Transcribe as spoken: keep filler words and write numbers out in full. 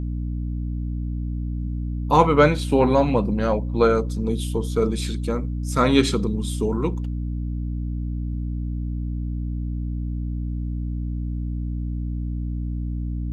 Abi ben hiç zorlanmadım ya okul hayatında hiç sosyalleşirken. Sen yaşadın mı zorluk?